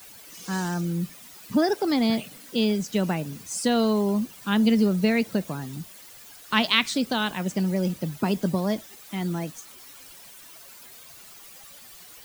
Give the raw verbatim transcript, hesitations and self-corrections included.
Um, Political Minute is Joe Biden. So I'm going to do a very quick one. I actually thought I was going to really have to bite the bullet and like